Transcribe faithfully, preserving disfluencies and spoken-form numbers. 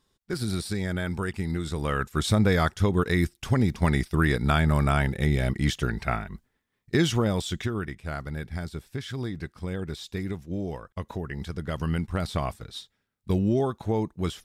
This is a C N N breaking news alert for Sunday, October eighth, twenty twenty-three at nine oh nine a.m. Eastern Time. Israel's Security Cabinet has officially declared a state of war, according to the government press office. The war, quote, was